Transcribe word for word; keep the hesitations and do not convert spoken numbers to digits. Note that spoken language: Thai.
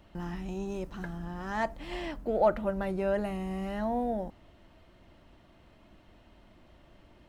อะไรพัดกูอดทนมาเยอะแล้ว